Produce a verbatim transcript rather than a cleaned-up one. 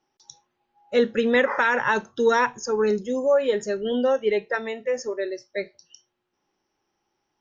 El primer par actúa sobre el yugo y el segundo directamente sobre el espejo.